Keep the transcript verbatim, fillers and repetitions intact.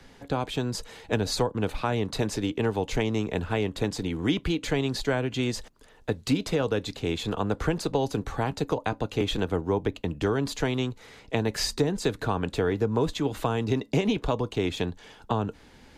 options, an assortment of high-intensity interval training and high-intensity repeat training strategies, a detailed education on the principles and practical application of aerobic endurance training, and extensive commentary, the most you will find in any publication on